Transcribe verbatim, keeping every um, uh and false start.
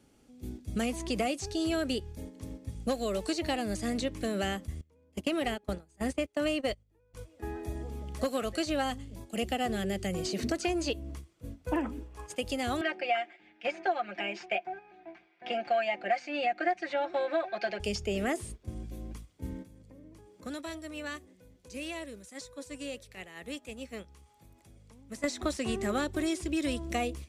毎月だいいち金曜日午後ろくじからのさんじゅっぷんは竹村アコのサンセットウェーブ。午後ろくじはこれからのあなたにシフトチェンジ。素敵な音楽やゲストをお迎えして健康や暮らしに役立つ情報をお届けしています。この番組は ジェイアール 武蔵小杉駅から歩いてにふん、武蔵小杉タワープレイスビルいっかい